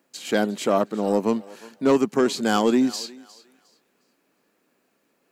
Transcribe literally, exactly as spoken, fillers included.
Shannon Sharpe and all of them, know the personalities.